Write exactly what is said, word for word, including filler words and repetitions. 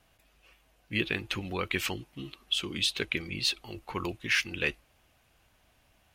Wird ein Tumor gefunden, so ist er gemäß onkologischen Leit